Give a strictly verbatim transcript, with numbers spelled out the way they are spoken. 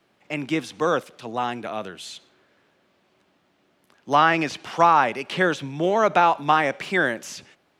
and gives birth to lying to others. Lying is pride. It cares more about my appearance